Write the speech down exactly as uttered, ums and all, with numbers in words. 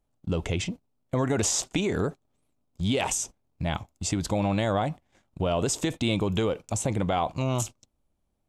location. And we're going to go to sphere. Yes. Now, you see what's going on there, right? Well, this fifty ain't going to do it. I was thinking about mm,